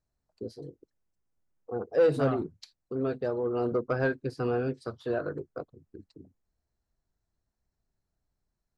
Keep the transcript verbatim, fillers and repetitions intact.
कैसे? हाँ, ए सॉरी, हाँ। तो मैं क्या बोल रहा हूँ, दोपहर के समय में सबसे ज्यादा दिक्कत होती थी।